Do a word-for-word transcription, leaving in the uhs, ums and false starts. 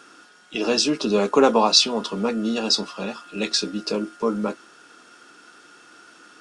Il résulte de la collaboration entre McGear et son frère, l'ex-Beatle Paul McCartney.